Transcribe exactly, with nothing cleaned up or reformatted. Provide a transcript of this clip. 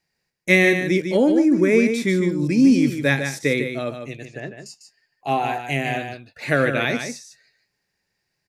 And the, the only way to leave that state of innocence uh, and paradise